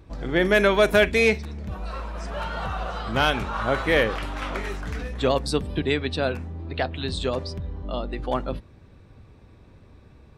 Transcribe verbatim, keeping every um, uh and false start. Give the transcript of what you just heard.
Women over thirty? None. Okay. Jobs of today, which are the capitalist jobs, uh, they want a